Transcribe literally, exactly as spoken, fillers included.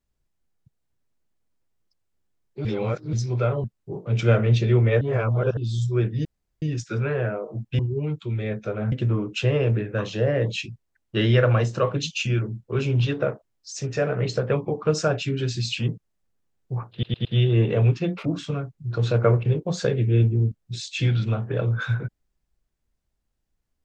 Eles mudaram. Antigamente ali o meta, a maioria dos duelistas, né? O pi- muito meta, né? Pique do Chamber, da Jet, e aí era mais troca de tiro. Hoje em dia tá, sinceramente, tá até um pouco cansativo de assistir, porque é muito recurso, né? Então você acaba que nem consegue ver ali os tiros na tela.